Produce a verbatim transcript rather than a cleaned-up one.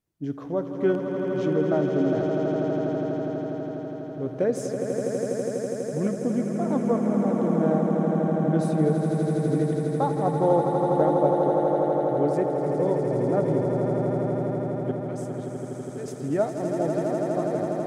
Je crois que j'ai le mal de mer. L'hôtesse, vous ne pouvez pas avoir le mal de mer, monsieur. Vous n'êtes pas à bord d'un bateau. Vous êtes à bord d'un avion. Le passage Estia a entendu parler.